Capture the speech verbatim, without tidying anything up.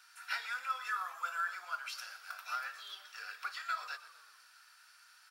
Hey, you know you're a winner. You understand that, right? Yeah, but you know that.